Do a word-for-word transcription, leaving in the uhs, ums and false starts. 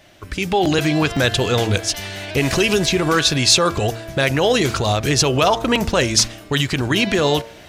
for people living with mental illness. In Cleveland's University Circle, Magnolia Club is a welcoming place where you can rebuild